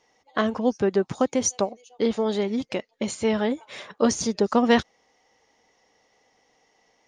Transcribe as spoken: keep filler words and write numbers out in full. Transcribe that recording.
Un groupe de protestants évangéliques essaierait aussi de convertir